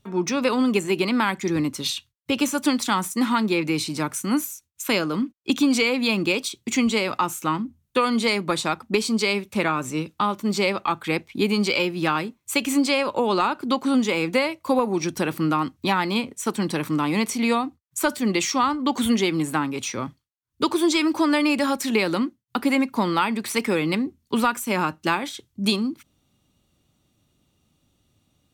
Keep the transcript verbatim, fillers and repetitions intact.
burcu ve onun gezegeni Merkür yönetir. Peki Satürn transitini hangi evde yaşayacaksınız? Sayalım. İkinci ev Yengeç, üçüncü ev Aslan, dördüncü ev Başak, beşinci ev Terazi, altıncı ev Akrep, yedinci ev Yay, sekizinci ev Oğlak, dokuzuncu evde Kova burcu tarafından yani Satürn tarafından yönetiliyor. Satürn de şu an dokuzuncu evinizden geçiyor. dokuzuncu evin konuları neydi hatırlayalım. Akademik konular, yüksek öğrenim, uzak seyahatler, din,